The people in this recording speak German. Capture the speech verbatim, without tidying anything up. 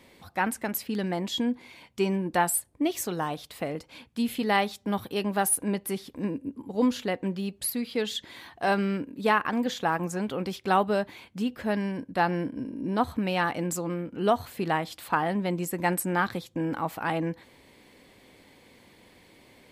Ganz, ganz viele Menschen, denen das nicht so leicht fällt, die vielleicht noch irgendwas mit sich rumschleppen, die psychisch ähm, ja angeschlagen sind. Und ich glaube, die können dann noch mehr in so ein Loch vielleicht fallen, wenn diese ganzen Nachrichten auf einen